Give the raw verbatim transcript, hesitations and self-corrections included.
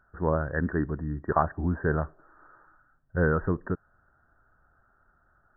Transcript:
hvor angriber de, de raske hudceller. Øh, og så